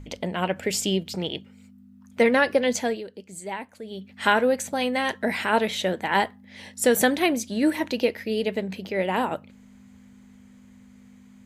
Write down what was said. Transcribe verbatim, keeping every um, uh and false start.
and not a perceived need. They're not going to tell you exactly how to explain that or how to show that. So sometimes you have to get creative and figure it out.